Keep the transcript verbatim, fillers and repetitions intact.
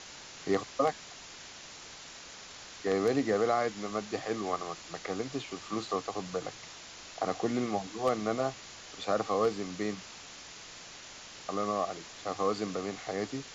هي خد بالك جايبالي جايبالي عائد مادي حلو، وانا ما ما اتكلمتش في الفلوس لو تاخد بالك. انا كل الموضوع ان انا مش عارف اوازن بين، الله ينور عليك، مش عارف اوازن ما بين حياتي